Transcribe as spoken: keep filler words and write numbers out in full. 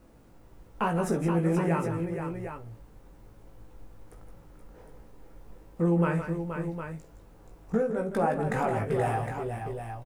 อ่านหนังสือพิมพ์หรือยังรู้ไหมรู้ไหมเรื่องนั้นกลายเป็นข่าวใหญ่ไปแล้ว